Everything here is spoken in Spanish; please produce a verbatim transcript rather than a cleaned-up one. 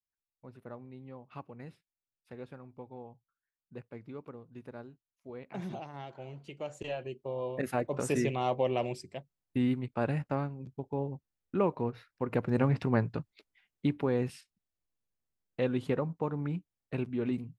como si fuera un niño japonés. Sé que suena un poco despectivo, pero literal fue así. Ajá, como un chico asiático Exacto, sí. obsesionado por la música. Y mis padres estaban un poco locos porque aprendieron instrumento. Y pues eligieron por mí el violín.